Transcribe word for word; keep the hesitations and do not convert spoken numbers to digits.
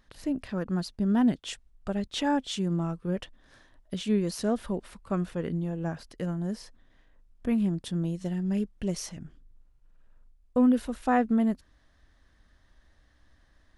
think how it must be managed, but I charge you, Margaret, as you yourself hope for comfort in your last illness, bring him to me that I may bless him. Only for five minutes.